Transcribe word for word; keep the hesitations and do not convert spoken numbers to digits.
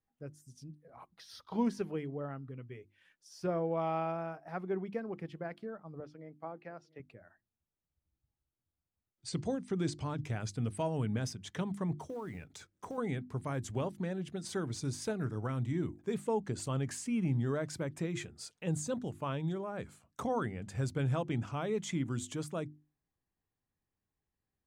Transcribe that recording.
That's, that's exclusively where I'm going to be. So uh, have a good weekend. We'll catch you back here on the Wrestling Inc podcast. Take care. Support for this podcast and the following message come from Corient. Corient provides wealth management services centered around you. They focus on exceeding your expectations and simplifying your life. Corient has been helping high achievers just like